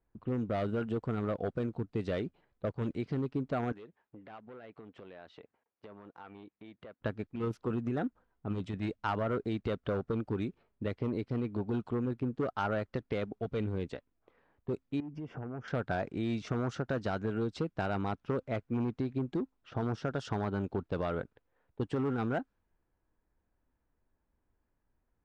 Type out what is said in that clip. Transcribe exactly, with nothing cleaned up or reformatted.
Chrome browser যখন আমরা open করতে যাই তখন এখানে কিন্তু আমাদের ডাবল আইকন চলে আসে। যেমন আমি এই ট্যাবটাকে ক্লোজ করে দিলাম, আমি যদি আবারও এই ট্যাবটা ওপেন করি, দেখেন এখানে গুগল ক্রোমের কিন্তু আরও একটা ট্যাব ওপেন হয়ে যায়। তো এই যে সমস্যাটা, এই সমস্যাটা যাদের রয়েছে তারা মাত্র এক মিনিটেই কিন্তু সমস্যাটা সমাধান করতে পারবেন। তো চলুন আমরা